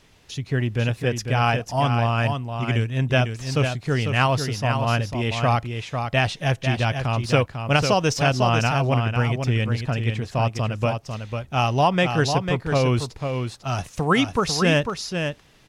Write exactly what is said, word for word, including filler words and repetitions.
Security Benefits, Security benefits Guide, guide online. online. You can do an in-depth, in-depth Social Security Social analysis, Security analysis online at b a schrock dash f g dot com. So when I saw this headline, I wanted to bring it to you and just kind of get your thoughts on it. But uh, lawmakers have proposed uh, three percent